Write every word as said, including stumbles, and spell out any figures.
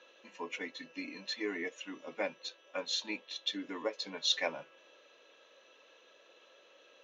infiltrated the interior through a vent and sneaked to the retina scanner.